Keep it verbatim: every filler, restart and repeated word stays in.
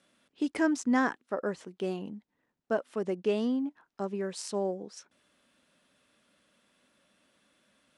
He comes not for earthly gain, but for the gain of your souls.